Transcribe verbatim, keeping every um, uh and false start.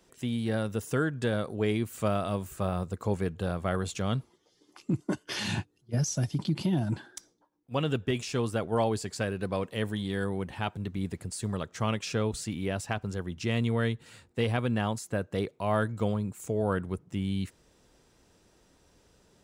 the uh, the third uh, wave uh, of uh, the COVID uh, virus, John? Yes, I think you can. One of the big shows that we're always excited about every year would happen to be the Consumer Electronics Show. C E S happens every January. They have announced that they are going forward with the